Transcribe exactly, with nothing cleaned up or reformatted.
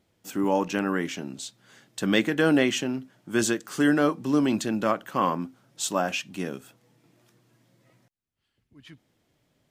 through all generations. To make a donation, visit clearnotebloomington dot com slash give. Would you